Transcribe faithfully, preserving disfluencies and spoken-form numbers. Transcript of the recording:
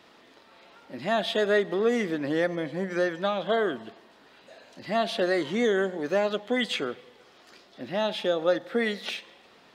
And how shall they believe in him whom they've not heard? And how shall they hear without a preacher? And how shall they preach